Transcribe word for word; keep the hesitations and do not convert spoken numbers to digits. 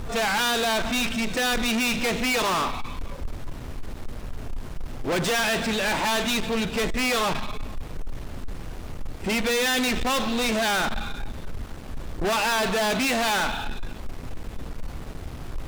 تعالى في كتابه كثيرا، وجاءت الأحاديث الكثيرة في بيان فضلها وآدابها